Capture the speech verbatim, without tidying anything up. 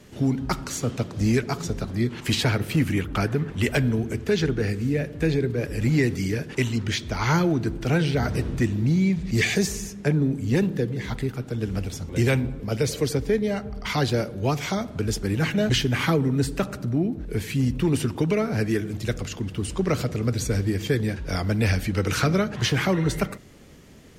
يكون أقصى تقدير أقصى تقدير في شهر فيفري القادم، لأنه التجربة هذه تجربة ريادية اللي باش تعاود ترجع التلميذ يحس أنه ينتمي حقيقة للمدرسة. إذا مدرسة فرصة ثانية حاجة واضحة بالنسبة لنا احنا باش نحاولوا نستقطبوا في تونس الكبرى. هذه الانطلاقة باش تكون تونس الكبرى خاطر المدرسة هذه الثانية عملناها في باب الخضراء باش نحاولوا نستقطب